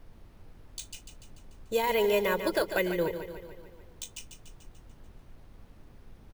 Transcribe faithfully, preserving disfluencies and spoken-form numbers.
Yaron yana buga ƙwallo.